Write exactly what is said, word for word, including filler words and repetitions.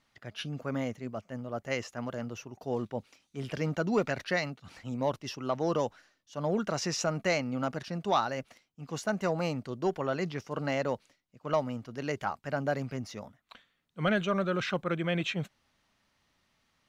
Circa cinque metri, battendo la testa e morendo sul colpo. Il trentadue per cento dei morti sul lavoro sono ultra sessantenni, una percentuale in costante aumento dopo la legge Fornero e con l'aumento dell'età per andare in pensione. Domani è il giorno dello sciopero di medici in